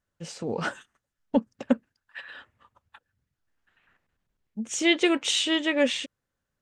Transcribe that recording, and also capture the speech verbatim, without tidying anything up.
锁。其实这个吃这个是。